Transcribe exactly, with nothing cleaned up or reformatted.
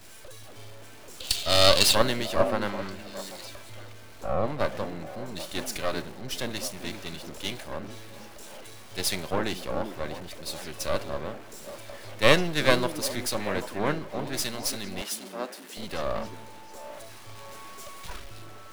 Äh, es war nämlich auf einem... Ähm, weiter unten. Ich gehe jetzt gerade den umständlichsten Weg, den ich nur gehen kann. Deswegen rolle ich auch, weil ich nicht mehr so viel Zeit habe. Denn wir werden noch das Glücksamulett holen und wir sehen uns dann im nächsten Part wieder.